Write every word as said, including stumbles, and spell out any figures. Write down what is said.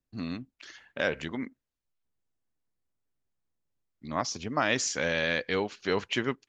Uhum. É, eu digo, nossa, demais. É, eu, eu tive.